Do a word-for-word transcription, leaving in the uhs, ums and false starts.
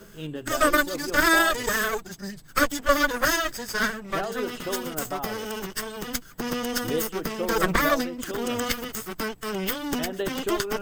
in the bellies of your fathers. Tell your children about it. Let your children tell their children, and their children